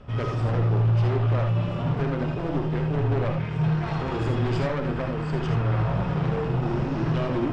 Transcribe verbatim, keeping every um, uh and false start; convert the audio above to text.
kako sam rekao od početka, temeljem odluke odbora za obilježavanje dana sjećanja u gradu